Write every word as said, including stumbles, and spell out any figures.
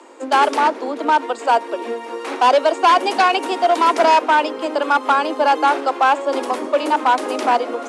વિસ્તારમાં ધોધમાર વરસાદ પડ્યો. ભારે વરસાદને કારણે ખેતરોમાં ભરાયા પાણી. ખેતરમાં પાણી ભરાતા કપાસ અને મગફળીના પાકને ભારે નુકસાન